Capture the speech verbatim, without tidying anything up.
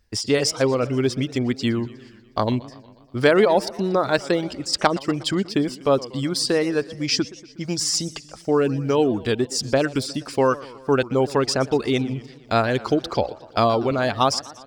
Yes, yes, I want to do this meeting with you. Um, very often, I think it's counterintuitive, but you say that we should even seek for a no, that it's better to seek for, for that no, for example, in uh, a cold call. Uh, when I ask